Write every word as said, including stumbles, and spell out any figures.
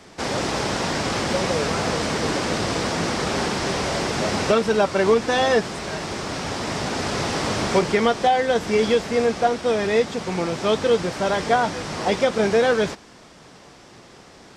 Entonces la pregunta es, ¿por qué matarlas si ellos tienen tanto derecho como nosotros de estar acá? Hay que aprender a respetar.